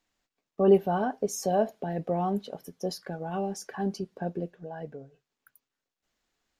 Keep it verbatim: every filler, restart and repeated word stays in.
Bolivar is served by a branch of the Tuscarawas County Public Library.